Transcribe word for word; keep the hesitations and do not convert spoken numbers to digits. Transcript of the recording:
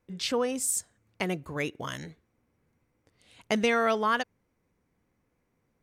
Good choice and a great one. And there are a lot of